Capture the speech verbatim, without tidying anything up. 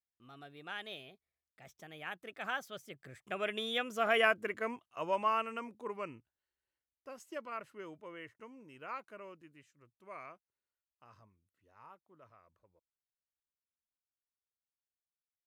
मम विमाने कश्चन यात्रिकः स्वस्य कृष्णवर्णीयं सहयात्रिकम् अवमाननं कुर्वन् तस्य पार्श्वे उपवेष्टुं निराकरोत् इति श्रुत्वा अहं व्याकुलः अभवम्।